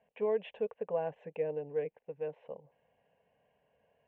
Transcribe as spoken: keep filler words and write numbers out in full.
George took the glass again and raked the vessel.